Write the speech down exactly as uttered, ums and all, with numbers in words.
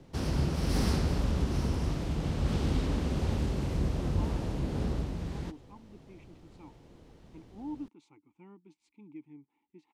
Of the patient himself, and all that the psychotherapists can give him is